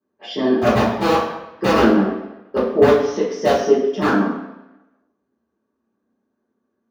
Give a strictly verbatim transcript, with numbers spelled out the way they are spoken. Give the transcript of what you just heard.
Of a hawk government, the fourth successive term.